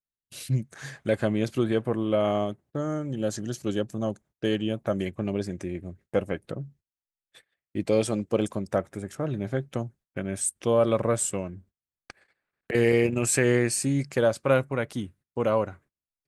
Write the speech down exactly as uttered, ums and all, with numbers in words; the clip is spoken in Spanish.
La comida es producida por la... y la sífilis es producida por una bacteria también con nombre científico. Perfecto. Y todos son por el contacto sexual, en efecto. Tienes toda la razón. Eh, no sé si querás parar por aquí, por ahora.